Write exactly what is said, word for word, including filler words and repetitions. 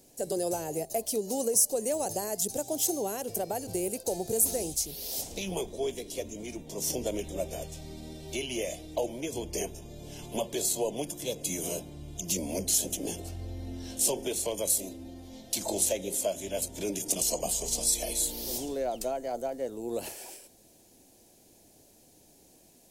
A dona Eulália, é que o Lula escolheu o Haddad para continuar o trabalho dele como presidente. Tem uma coisa que admiro profundamente no Haddad. Ele é, ao mesmo tempo, uma pessoa muito criativa e de muito sentimento. São pessoas assim que conseguem fazer as grandes transformações sociais. Lula é Haddad, Haddad é Lula.